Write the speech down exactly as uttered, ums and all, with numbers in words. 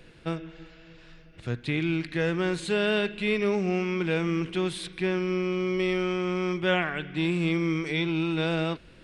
فتلك مساكنهم لم تسكن من بعدهم إلا